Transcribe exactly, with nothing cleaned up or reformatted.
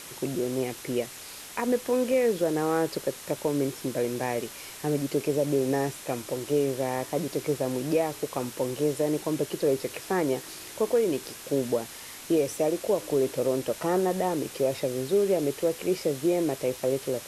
kujionea pia. Amepongezwa na watu katika comments mbalimbali. Amejitokeza Billnass kampongeza, akajitokeza Mwijaku kampongeza, ni kwamba kitu alichokifanya kwa kweli ni kikubwa. Yes, alikuwa kule Toronto, Canada, amekiwasha vizuri, ametuwakilisha vyema taifa letu la